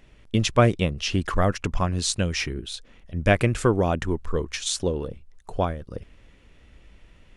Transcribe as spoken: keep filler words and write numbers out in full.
Inch by inch he crouched upon his snowshoes and beckoned for Rod to approach slowly, quietly.